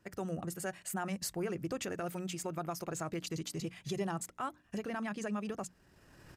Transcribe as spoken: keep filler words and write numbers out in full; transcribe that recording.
k tomu, abyste se s námi spojili, vytočili telefonní číslo dva dva jedna pět čtyři čtyři jedenáct a řekli nám nějaký zajímavý dotaz.